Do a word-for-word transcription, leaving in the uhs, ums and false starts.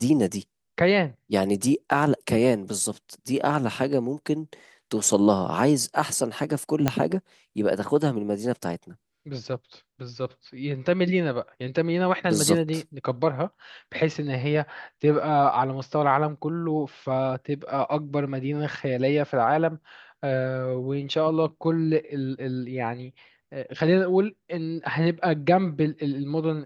دينا دي. كيان. يعني دي اعلى كيان بالظبط، دي اعلى حاجة ممكن توصل لها. عايز احسن حاجة في كل حاجة، يبقى تاخدها من المدينة بتاعتنا. بالظبط بالظبط، ينتمي لينا بقى، ينتمي لينا، واحنا المدينة بالظبط. دي نكبرها بحيث ان هي تبقى على مستوى العالم كله، فتبقى اكبر مدينة خيالية في العالم. آه وان شاء الله كل ال ال يعني آه خلينا نقول ان هنبقى جنب ال- ال- المدن